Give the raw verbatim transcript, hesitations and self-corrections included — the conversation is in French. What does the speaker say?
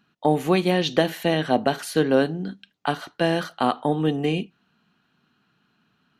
En voyage d'affaires à Barcelone, Harper a emmené